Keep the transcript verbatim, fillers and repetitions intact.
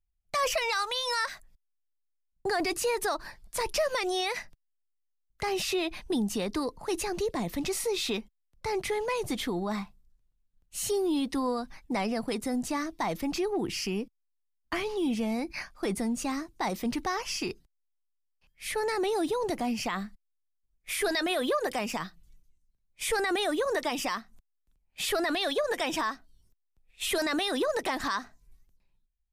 大圣饶命啊！我这剑宗咋这么黏？但是敏捷度会降低百分之四十，但追妹子除外。性欲度男人会增加百分之五十，而女人会增加百分之八十。说那没有用的干啥？说那没有用的干啥？说那没有用的干啥？说那没有用的干啥？说那没有用的干哈？